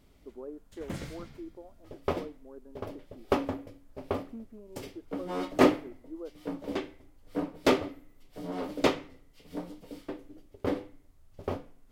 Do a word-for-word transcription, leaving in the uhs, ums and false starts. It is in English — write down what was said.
The blaze killed four people and destroyed more than sixty homes. P G and E disclosed to U S